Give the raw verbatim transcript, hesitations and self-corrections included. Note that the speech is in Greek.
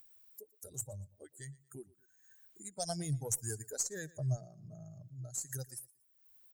Τέλος πάντων, οκ, okay, cool. Είπα να μην πω στη διαδικασία, είπα να, να, να συγκρατηθεί